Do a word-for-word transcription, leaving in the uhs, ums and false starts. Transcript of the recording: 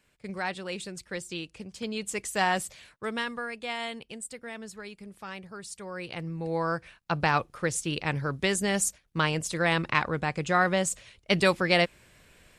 Congratulations, Christy. Continued success. Remember, again, Instagram is where you can find her story and more about Christy and her business. My Instagram, at Rebecca Jarvis. And don't forget,